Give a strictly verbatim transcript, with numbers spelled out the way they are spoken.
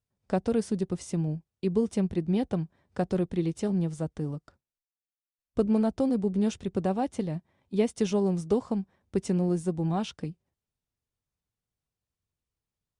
который, судя по всему, и был тем предметом, который прилетел мне в затылок. Под монотонный бубнёж преподавателя я с тяжелым вздохом потянулась за бумажкой,